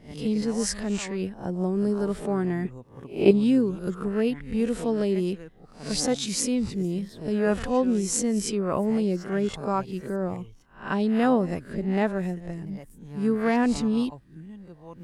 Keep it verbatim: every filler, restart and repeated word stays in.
came to this country, a lonely little foreigner, and you, a great, beautiful lady, for such you seem to me, but you have told me since you were only a great, gawky girl. I know that could never have been. You ran to meet